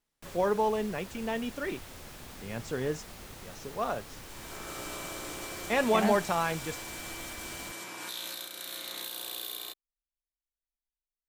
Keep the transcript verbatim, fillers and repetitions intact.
affordable in nineteen ninety-three? The answer is yes, it was. And one yeah. more time, just